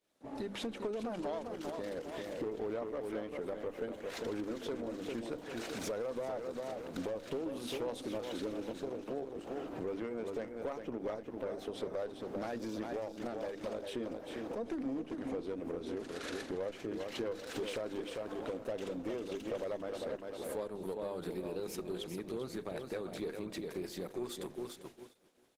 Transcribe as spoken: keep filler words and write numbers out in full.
E precisa de coisa mais nova, que é, que é olhar para frente, olhar para frente. Hoje mesmo você é uma notícia desagradável. Todos os esforços que nós fizemos não foram poucos. O Brasil ainda está em quarto lugar de país de sociedade mais desigual na América Latina. Então tem muito o que fazer no Brasil. Eu acho que a gente precisa deixar de, deixar de cantar grandeza e trabalhar mais sério. O Fórum Global de Liderança dois mil e doze vai até o dia vinte e três de agosto.